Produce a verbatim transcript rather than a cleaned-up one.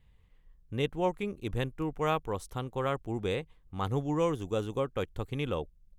Networking ইভেণ্টটোৰ পৰা প্ৰস্থান কৰাৰ পূৰ্বে মানুহবোৰৰ যোগাযোগৰ তথ্যখিনি লওক।